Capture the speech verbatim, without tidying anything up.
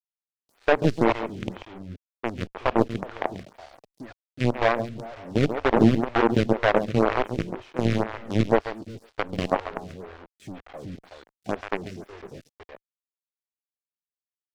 segregation in the public contact. You want to make the legal democratic even from the two parties.